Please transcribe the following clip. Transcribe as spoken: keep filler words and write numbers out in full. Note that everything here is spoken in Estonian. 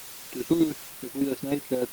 sujusid ja kuidas näitlejad